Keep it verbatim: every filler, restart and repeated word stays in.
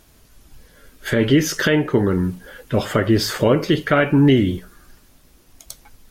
Vergiss Kränkungen, doch vergiss Freundlichkeiten nie.